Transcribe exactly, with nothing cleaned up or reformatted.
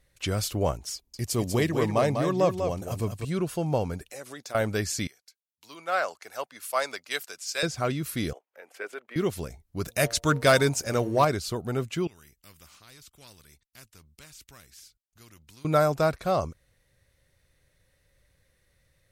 Just once. It's a, it's way, a to way to remind your loved one of a beautiful moment every time they see it. Blue Nile can help you find the gift that says how you feel and says it beautifully with expert guidance and a wide assortment of jewelry of the highest quality at the best price. Go to blue nile dot com.